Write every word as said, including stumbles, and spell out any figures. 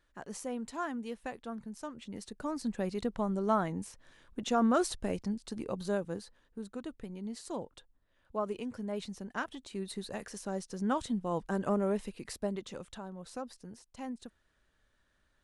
At the same time, the effect on consumption is to concentrate it upon the lines which are most patent to the observers whose good opinion is sought, while the inclinations and aptitudes whose exercise does not involve an honorific expenditure of time or substance tends to